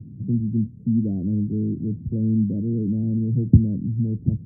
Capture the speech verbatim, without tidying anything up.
I think you can see that, and I think we're we're playing better right now, and we're hoping that more pucks